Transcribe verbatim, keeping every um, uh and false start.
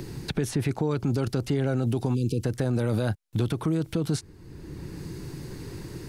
Specifikohet ndër të tjera në dokumentet e tenderave, do të kryhet plotësisht